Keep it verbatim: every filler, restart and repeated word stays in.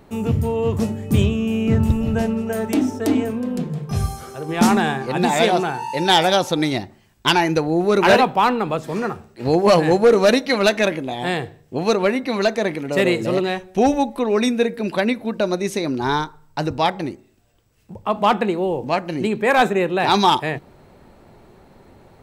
போகும் நீ எந்த அதிசயம். அருமையான என்ன அழகா சொன்னீங்க. ஆனா இந்த ஒவ்வொரு அழகா பாடணும் சொன்னா ஒவ்வொரு ஒவ்வொரு வரிக்கும் விளக்கம் இருக்குல்ல, ஒவ்வொரு வழிக்கும் விளக்கம் இருக்குல்ல. சரி சொல்லுங்க. பூவுக்குள் ஒளிந்திருக்கும் கனி கூட்டம் அதிசயம்னா அது பாட்டனி. பாட்டனி ஓ பாட்டனி. நீங்க பேராசிரியர்ல. ஆமா.